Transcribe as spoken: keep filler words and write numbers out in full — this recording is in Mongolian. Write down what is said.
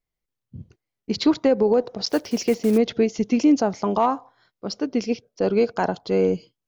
Ичгүүртэй бөгөөд бусдад хэлэхээс эмээж буй сэтгэлийн зовлонгоо бусдад илгээх зоригийг гаргажээ.